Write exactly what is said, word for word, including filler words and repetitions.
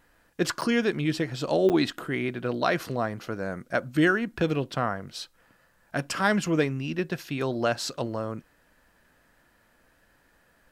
It's clear that music has always created a lifeline for them at very pivotal times, at times where they needed to feel less alone.